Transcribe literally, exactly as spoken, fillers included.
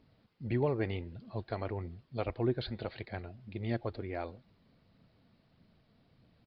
Viu al Benín, el Camerun, la República Centreafricana, Guinea Equatorial.